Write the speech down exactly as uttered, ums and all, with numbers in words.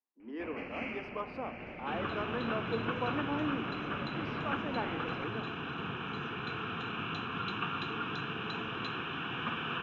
मेरो त यस वर्ष आयकर नै नतिर्नु पर्ने भयो नि। विश्वासै लागेको छैन।